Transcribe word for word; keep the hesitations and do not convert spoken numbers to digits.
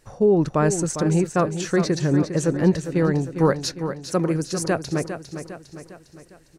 Appalled by a system he felt treated him as an interfering Brit, somebody who was just out to make